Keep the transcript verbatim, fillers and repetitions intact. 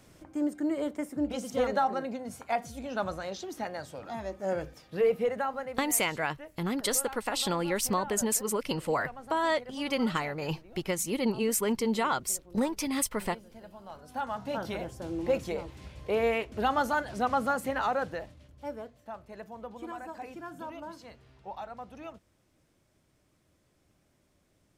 Gittiğimiz günü ertesi günü Biz Feride ablanın günü, ertesi gün Ramazan yarışı mı senden sonra? Evet. Evet. Feride ablanın evine I'm Sandra, and I'm just the professional your small business was looking for. But you didn't hire me because you didn't use LinkedIn Jobs. LinkedIn has perfect... Tamam peki. Peki. Ee, Ramazan Ramazan seni aradı. Evet. Tamam telefonda bu Kiraz, numara kayıt duruyor mu? O arama duruyor mu?